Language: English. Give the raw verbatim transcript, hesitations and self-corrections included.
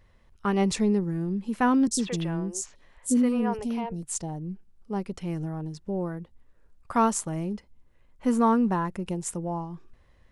On entering the room, he found Mister Jones sitting on the cabinet stud, like a tailor on his board, cross-legged, his long back against the wall.